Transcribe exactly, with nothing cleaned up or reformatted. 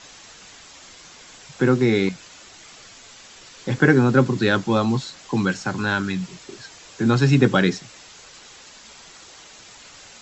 Espero que, espero que en otra oportunidad podamos conversar nuevamente, pues. No sé si te parece.